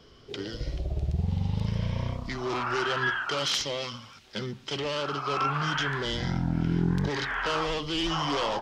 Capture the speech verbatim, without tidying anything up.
Y volver a mi casa, entrar, dormirme, cortada de ella.